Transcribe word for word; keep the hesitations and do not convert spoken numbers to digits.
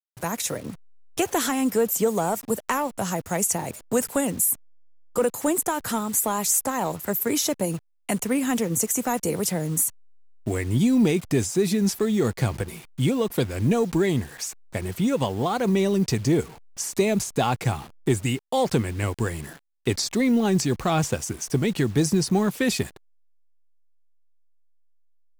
manufacturing. Get the high-end goods you'll love without the high price tag with Quince. Go to quince.com slash style for free shipping and three sixty-five day returns. When you make decisions for your company, you look for the no-brainers. And if you have a lot of mailing to do, Stamps dot com is the ultimate no-brainer. It streamlines your processes to make your business more efficient.